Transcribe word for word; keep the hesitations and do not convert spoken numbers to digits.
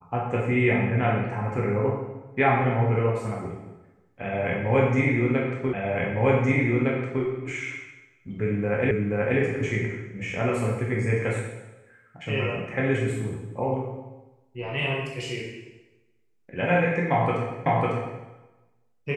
حتى في عندنا الامتحانات الرياضه، في عندنا مواد رياضه في سنه اولى. آه، المواد دي بيقول لك تخش آه، المواد دي بيقول لك تخش بالالكتريك شيكر، مش آلة ساينتفك زي الكاسيو، عشان ايه ما ده؟ تحلش بسهوله. اه والله. يعني ايه آلة كاشير؟ الآلة اللي بتجمع وتطرح.